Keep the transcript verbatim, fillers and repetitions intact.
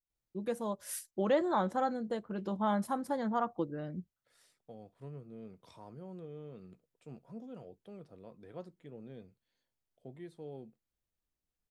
미국에서 오래는 안 살았는데 그래도 한 삼, 사 년 살았거든. 어, 그러면은 가면은 좀 한국이랑 어떤 게 달라? 내가 듣기로는 거기서